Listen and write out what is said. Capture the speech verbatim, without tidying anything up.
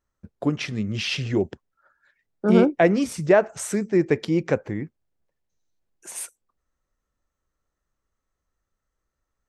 конченый нищеёб. Угу. И они сидят сытые такие коты с